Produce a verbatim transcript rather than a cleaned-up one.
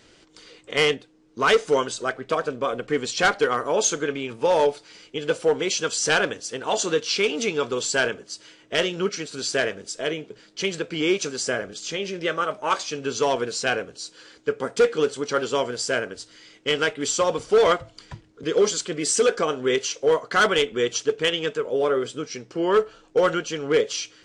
And life forms, like we talked about in the previous chapter, are also going to be involved in the formation of sediments and also the changing of those sediments, adding nutrients to the sediments, adding, changing the pH of the sediments, changing the amount of oxygen dissolved in the sediments, the particulates which are dissolved in the sediments. And like we saw before, the oceans can be silicon rich or carbonate rich, depending if the water is nutrient poor or nutrient rich.